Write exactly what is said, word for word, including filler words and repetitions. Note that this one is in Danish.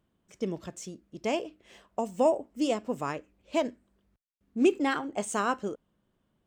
demokrati i dag, og hvor vi er på vej hen. Mit navn er Sara Pedersen.